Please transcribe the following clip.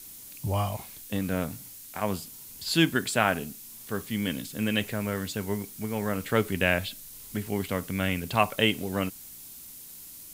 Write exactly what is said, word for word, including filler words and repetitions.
Wow. And uh, I was super excited for a few minutes. And then they come over and said, we're, we're going to run a trophy dash before we start the main. The top eight will run